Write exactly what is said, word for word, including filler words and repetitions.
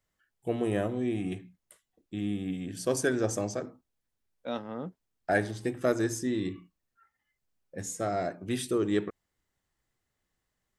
comunhão e, e socialização, sabe? Aham. Aí a gente tem que fazer esse, essa vistoria